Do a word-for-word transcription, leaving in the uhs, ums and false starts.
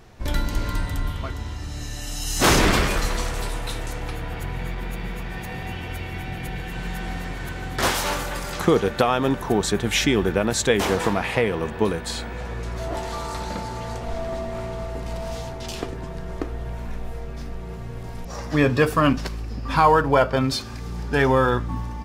Could a diamond corset have shielded Anastasia from a hail of bullets? We had different powered weapons. They were